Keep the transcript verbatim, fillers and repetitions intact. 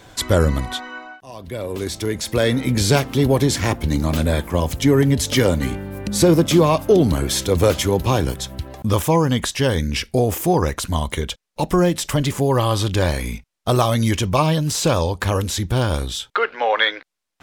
Experiment. Our goal is to explain exactly what is happening on an aircraft during its journey, so that you are almost a virtual pilot. The foreign exchange, or forex market, operates twenty-four hours a day, allowing you to buy and sell currency pairs. Good morning.